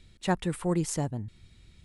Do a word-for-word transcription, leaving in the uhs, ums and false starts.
Chapter forty-seven.